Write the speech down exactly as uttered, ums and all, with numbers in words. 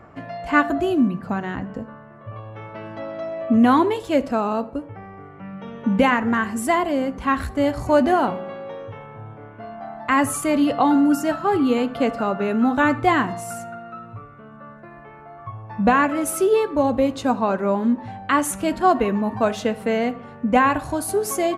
تقدیم می کند. نام کتاب در محضر تخت خدا از سری آموزه های کتاب مقدس. بررسی باب چهارم از کتاب مکاشفه در خصوص